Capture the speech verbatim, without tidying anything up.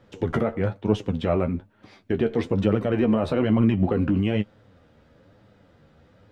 bergerak ya, terus berjalan. Jadi dia terus berjalan karena dia merasakan memang ini bukan dunia